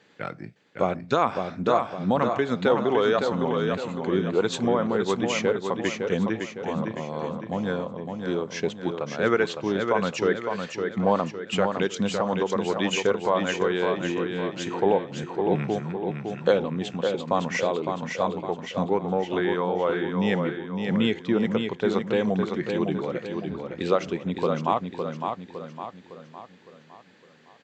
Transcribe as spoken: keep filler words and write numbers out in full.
radi. Pa da, pa da, da, moram da, priznati, evo bilo je, ja sam bilo, ja sam bilo, recimo ovaj moj vodič šerif, Big Tendi, on je bio šest puta na Everestu i stvarno je čovjek, moram čak reći, ne samo dobar vodič šerifa, nego je i psiholog, psihologu. Evo, mi smo se stvarno šalili, šalili koliko smo god mogli, nije mi, nije htio nikad potezati temu mrtvih ljudi gore. I zašto ih niko ne makne,